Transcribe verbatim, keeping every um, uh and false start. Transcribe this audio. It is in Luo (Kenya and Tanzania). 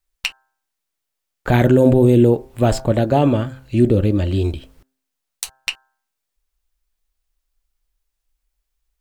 Kar lombo welo Vasco da Gama yudore Malindi.